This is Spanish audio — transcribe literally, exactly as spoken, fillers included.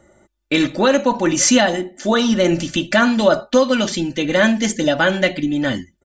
El cuerpo policial fue identificando a todos los integrantes de la banda criminal.